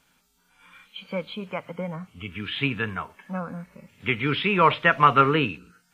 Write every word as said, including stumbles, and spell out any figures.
She said she'd get the dinner. Did you see the note? No, no, sir. Did you see your stepmother leave?